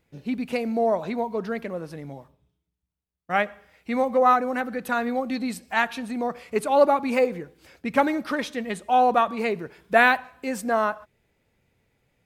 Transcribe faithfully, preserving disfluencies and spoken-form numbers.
He became moral. He won't go drinking with us anymore. Right? He won't go out. He won't have a good time. He won't do these actions anymore. It's all about behavior. Becoming a Christian is all about behavior. That is not